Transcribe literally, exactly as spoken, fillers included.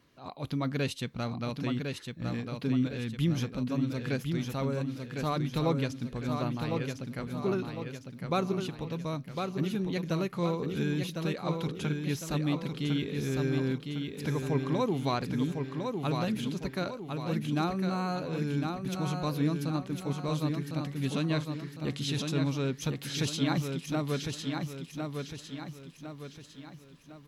o tym agreście, prawda, o, o tym agreście, prawda, o tym bimrze pędzonym z agresji, i całe, cała mitologia z tym powiązana jest taka, w ogóle bardzo mi się podoba, bardzo nie wiem jak daleko tutaj autor czerpie z samej takiej, z tego folkloru Warmii, ale wydaje mi się, że to jest taka oryginalna, być może bazująca na tym, bazująca na tych, na tych wierzeniach, jakichś jeszcze może przedchrześcijańskich nawet, chrześcijańskich nawet, chrześcijańskich nawet, chrześcijańskich nawet.